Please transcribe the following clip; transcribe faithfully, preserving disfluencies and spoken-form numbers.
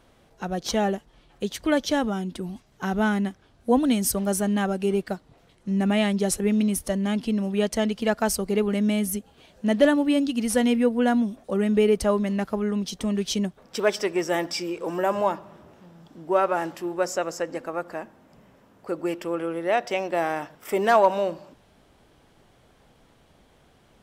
abakyala, ekikula ky'abantu, abaana wamu n'ensonga za Nnaabagereka. Namayanja asabye Minisita Nankini mu byatandikirako asookere Bulemeezi naddala mu byenjigiriza n'ebyobulamu olw'embeera etawumya nnakabululu mu kitundu kino. Kiba kitegeeza nti omulamwa gw'abantu ba Ssaabasajja Kabaka kwe gwetooloolera ate nga ffenna wamu